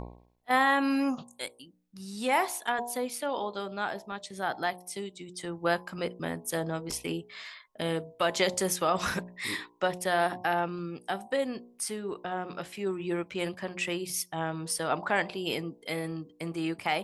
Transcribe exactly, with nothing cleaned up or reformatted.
Um, yes, I'd say so, although not as much as I'd like to due to work commitments and obviously uh, budget as well. But uh, um, I've been to um, a few European countries. Um, so I'm currently in, in, in the U K.